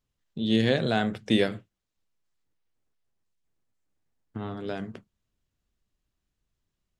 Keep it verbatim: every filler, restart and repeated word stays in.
ये है लैंप, दिया। हाँ, लैंप।